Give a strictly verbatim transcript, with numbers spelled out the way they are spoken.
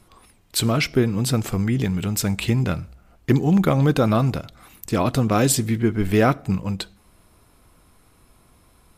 Zum Beispiel in unseren Familien, mit unseren Kindern, im Umgang miteinander, die Art und Weise, wie wir bewerten und